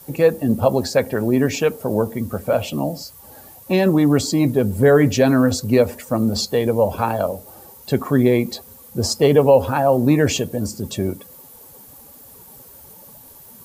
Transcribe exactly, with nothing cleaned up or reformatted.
in public sector leadership for working professionals. And we received a very generous gift from the state of Ohio to create the State of Ohio Leadership Institute,